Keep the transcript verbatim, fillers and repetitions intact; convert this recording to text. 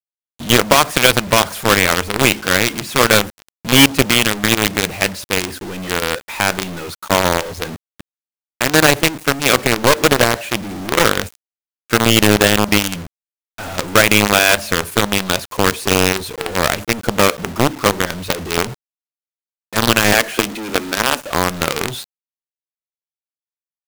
your boxer doesn't box forty hours a week, right? You sort of need to be in a really good headspace when you're having those calls. And and then I think for me, okay, what would it actually be worth for me to then be uh, writing less or filming less courses? Or I think about the group programs I do. And when I actually do the math on those,